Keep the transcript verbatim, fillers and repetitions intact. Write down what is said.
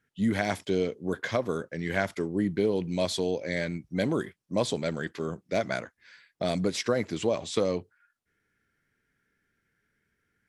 you have to recover and you have to rebuild muscle and memory, muscle memory for that matter, um, but strength as well. So